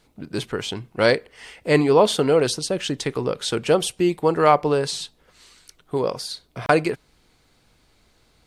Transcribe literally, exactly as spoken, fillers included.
this person, right? And you'll also notice, let's actually take a look. So JumpSpeak, Wonderopolis, who else? How to get